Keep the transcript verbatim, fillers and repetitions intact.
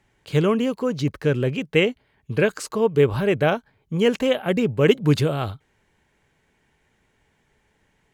ᱠᱷᱮᱞᱳᱰᱤᱭᱟᱹ ᱠᱚ ᱡᱤᱛᱠᱟᱹᱨ ᱞᱟᱹᱜᱤᱫ ᱛᱮ ᱰᱨᱟᱜᱽᱥ ᱠᱚ ᱵᱮᱣᱦᱟᱨ ᱮᱫᱟ ᱧᱮᱞᱛᱮ ᱟᱹᱰᱤ ᱵᱟᱹᱲᱤᱡ ᱵᱩᱡᱷᱟᱹᱜᱼᱟ ᱾